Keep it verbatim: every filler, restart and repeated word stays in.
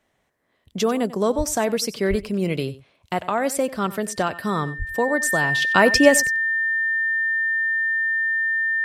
Join a global cybersecurity community at rsaconference.com forward slash ITS